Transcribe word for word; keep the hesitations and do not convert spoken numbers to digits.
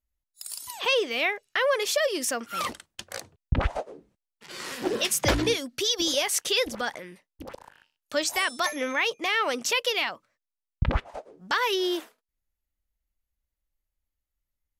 Hey there, I want to show you something. It's the new P B S Kids button. Push that button right now and check it out. Bye!